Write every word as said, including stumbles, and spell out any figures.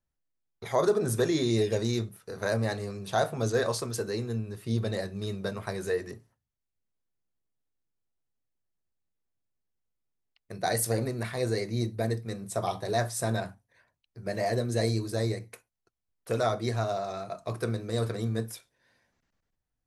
الحوار ده بالنسبة لي غريب، فاهم؟ يعني مش عارف هما ازاي اصلا مصدقين ان في بني ادمين بنوا حاجة زي دي. انت عايز تفهمني ان حاجة زي دي اتبنت من سبعة آلاف سنة؟ بني ادم زيي وزيك طلع بيها اكتر من مية وتمانين متر.